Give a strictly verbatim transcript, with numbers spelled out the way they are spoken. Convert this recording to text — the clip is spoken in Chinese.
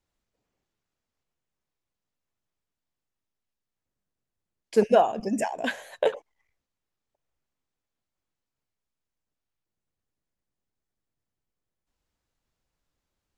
真的，真假的？